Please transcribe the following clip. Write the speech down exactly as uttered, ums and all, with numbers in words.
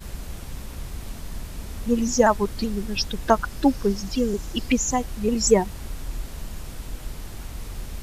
Нельзя вот именно, что так тупо сделать и писать нельзя.